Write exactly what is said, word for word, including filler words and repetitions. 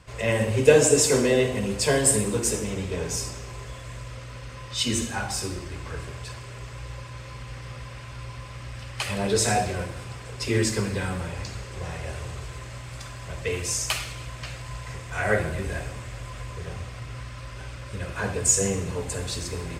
And he does this for a minute, and he turns and he looks at me and he goes, she's absolutely perfect. And I just had, you know, tears coming down my my, um, my face. I already knew that, you know. You know, I've been saying the whole time she's going to be